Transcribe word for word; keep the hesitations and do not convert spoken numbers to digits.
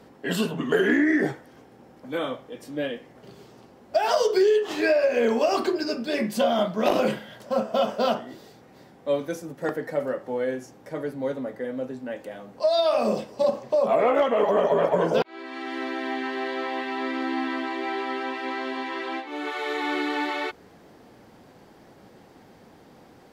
Is it me? No, it's me. L B J! Welcome to the big time, brother! Oh, this is the perfect cover-up, boys. Covers more than my grandmother's nightgown. Oh!